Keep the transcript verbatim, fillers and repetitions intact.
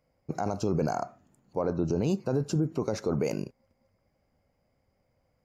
আনা চলবে না। পরে দুজনেই তাদের ছবি প্রকাশ করবেন।